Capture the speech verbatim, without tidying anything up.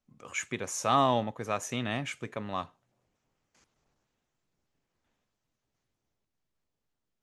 respiração, uma coisa assim, né? Explica-me lá.